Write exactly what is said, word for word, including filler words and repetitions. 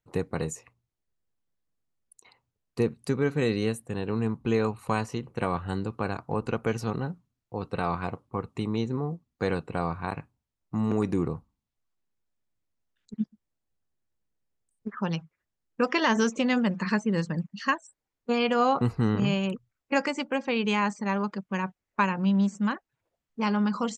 ¿Te parece? ¿Te- ¿Tú preferirías tener un empleo fácil trabajando para otra persona o trabajar por ti mismo, pero trabajar muy duro? Híjole, creo que las dos tienen ventajas y desventajas, pero Ujú. eh, creo que sí preferiría hacer algo que fuera para mí misma y a lo mejor